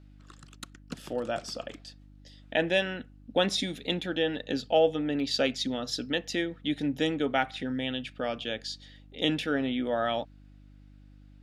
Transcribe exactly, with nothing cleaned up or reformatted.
for that site. And then once you've entered in as all the many sites you want to submit to, you can then go back to your Manage Projects, enter in a U R L,